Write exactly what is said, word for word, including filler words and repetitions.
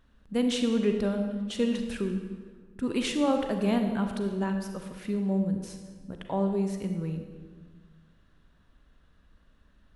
Then she would return, chilled through, to issue out again after the lapse of a few moments, but always in vain.